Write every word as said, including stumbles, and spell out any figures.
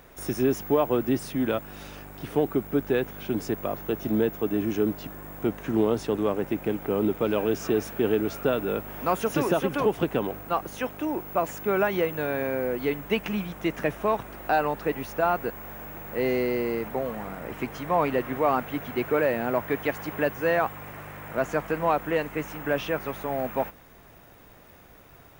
Ces espoirs déçus là, qui font que peut-être, je ne sais pas, ferait-il mettre des juges un petit peu plus loin si on doit arrêter quelqu'un, ne pas leur laisser espérer le stade. Non, surtout, ça arrive surtout, trop fréquemment. Non, surtout parce que là, il y a une, euh, il y a une déclivité très forte à l'entrée du stade. Et bon, euh, effectivement, il a dû voir un pied qui décollait, hein, alors que Kersti Platzer va certainement appeler Anne-Christine Blacher sur son portable.